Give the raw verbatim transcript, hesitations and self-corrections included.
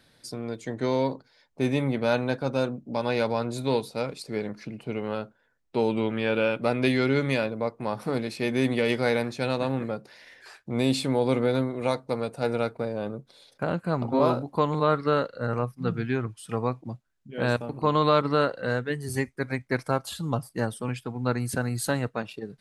Kesinlikle. Çünkü o dediğim gibi her ne kadar bana yabancı da olsa işte benim kültürüme, doğduğum yere ben de yörüğüm yani bakma öyle şey değilim, yayık ayran içen adamım ben. Ne işim olur benim rock'la, metal rock'la yani. Kankam bu Ama bu konularda e, lafını da bölüyorum, kusura bakma. ya E, bu estağfurullah. konularda e, bence zevkler renkler tartışılmaz. Yani sonuçta bunlar insanı insan yapan şeyler.